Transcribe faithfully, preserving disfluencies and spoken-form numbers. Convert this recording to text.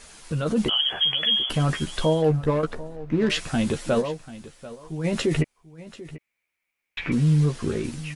Another day encountered a tall, dark, fierce kind of fellow who answered him, who answered him, scream of rage.